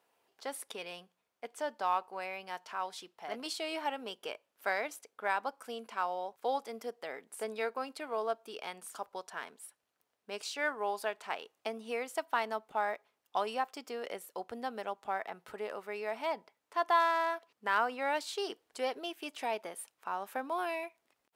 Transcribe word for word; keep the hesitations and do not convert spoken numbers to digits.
Just kidding. It's a dog wearing a towel sheet pet. Let me show you how to make it. First, grab a clean towel, fold into thirds. Then you're going to roll up the ends a couple times. Make sure rolls are tight. And here's the final part. All you have to do is open the middle part and put it over your head. Ta-da! Now you're a sheep. Do it me if you try this. Follow for more.